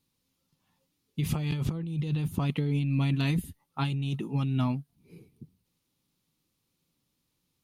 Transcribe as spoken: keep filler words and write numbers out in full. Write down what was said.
If I ever needed a fighter in my life, I need one now.